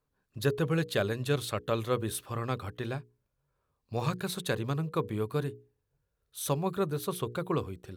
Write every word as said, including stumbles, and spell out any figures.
ଯେତେବେଳେ ଚ୍ୟାଲେଞ୍ଜର ସଟଲ୍‌ର ବିସ୍ଫୋରଣ ଘଟିଲା, ମହାକାଶଚାରୀମାନଙ୍କ ବିୟୋଗରେ ସମଗ୍ର ଦେଶ ଶୋକାକୁଳ ହୋଇଥିଲା।